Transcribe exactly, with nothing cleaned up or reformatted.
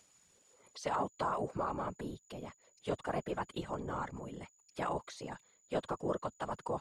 Se auttaa uhmaamaan piikkejä, jotka repivät ihon naarmuille, ja oksia, jotka kurkottavat kohti